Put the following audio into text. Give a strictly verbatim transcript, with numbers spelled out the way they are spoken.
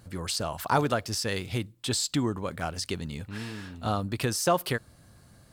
of yourself. I would like to say, hey, just steward what God has given you. Mm. Um, because self-care